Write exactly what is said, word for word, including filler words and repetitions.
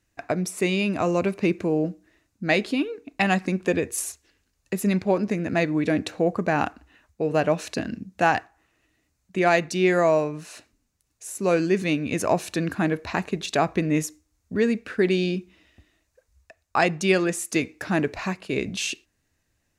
I'm seeing a lot of people making, and I think that it's it's an important thing that maybe we don't talk about all that often, that the idea of slow living is often kind of packaged up in this really pretty idealistic kind of package.